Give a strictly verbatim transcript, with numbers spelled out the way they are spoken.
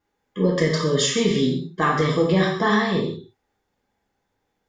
doit être suivi par des regards pareils.